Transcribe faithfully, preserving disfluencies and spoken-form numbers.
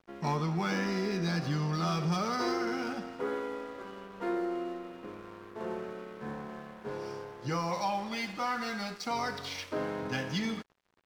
or the way that you love her. You're only burning a torch that you